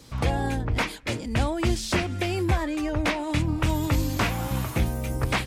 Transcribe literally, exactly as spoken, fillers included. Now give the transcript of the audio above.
When you know you should be money, you're wrong.